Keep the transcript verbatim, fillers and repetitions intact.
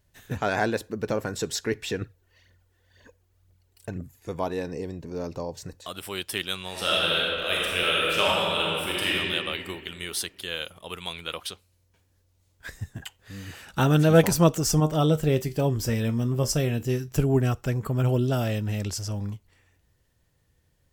Jag hade hellre betalat för en subscription än för varje individuellt avsnitt. Ja, du får ju tydligen någon så här, inte för reklam, men du får ju tydligen en jävla Google Music-abonnemang där också. Mm. Ja, men det verkar som att, som att alla tre tyckte om serien. Men vad säger ni? Tror ni att den kommer hålla en hel säsong?